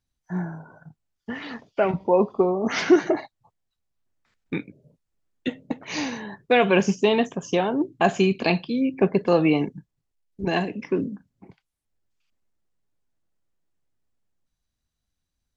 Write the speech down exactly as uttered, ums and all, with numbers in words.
Tampoco. Bueno, pero si estoy en estación, así tranqui, creo que todo bien. Ah,